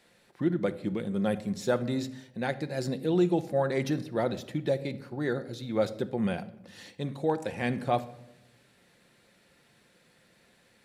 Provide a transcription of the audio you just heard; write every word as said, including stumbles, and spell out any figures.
Recruited by Cuba in the nineteen seventies and acted as an illegal foreign agent throughout his two-decade career as a U S diplomat. In court, the handcuffed